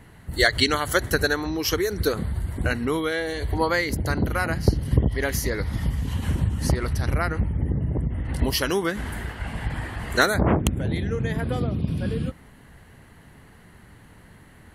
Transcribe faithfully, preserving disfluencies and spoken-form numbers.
Y aquí nos afecta, tenemos mucho viento. Las nubes, como veis, están raras. Mira el cielo. El cielo está raro. Mucha nube. Nada. ¡Feliz lunes a todos! ¡Feliz lunes!